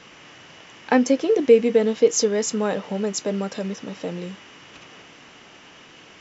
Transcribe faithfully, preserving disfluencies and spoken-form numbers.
I'm taking the baby benefits to rest more at home and spend more time with my family